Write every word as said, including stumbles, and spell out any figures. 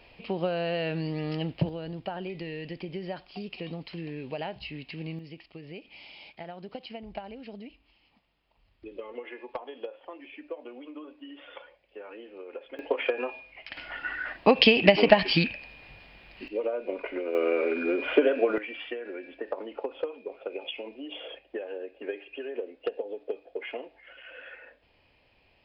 Pour, euh, pour nous parler de, de tes deux articles dont tu, voilà, tu, tu voulais nous exposer. Alors, de quoi tu vas nous parler aujourd'hui? Eh ben, moi, je vais vous parler de la fin du support de Windows dix qui arrive la semaine prochaine. Ok, bah c'est parti. Voilà, donc le, le célèbre logiciel édité par Microsoft dans sa version dix qui, a, qui va expirer là, le quatorze octobre prochain.